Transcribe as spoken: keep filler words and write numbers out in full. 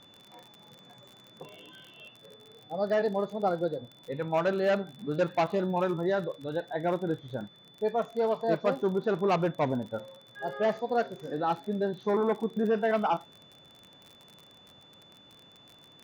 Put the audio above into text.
আমার গাড়ি মডেল সম্বন্ধে আরেকবার জানেন। এটা মডেল ইয়ার দুই হাজার পাঁচ এর মডেল ভাইয়া, দুই হাজার এগারো তে রেজিস্ট্রেশন। পেপারস কি অবস্থায় আছে? পেপার চব্বিশ এর ফুল আপডেট পাবেন এটা। আর প্রাইস কত রাখতেছে? এটা আজকে ষোলো লক্ষ ত্রিশ হাজার টাকা